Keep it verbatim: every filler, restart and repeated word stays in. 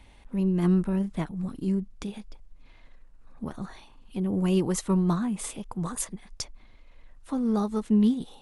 Remember that what you did, well, in a way it was for my sake, wasn't it? For love of me.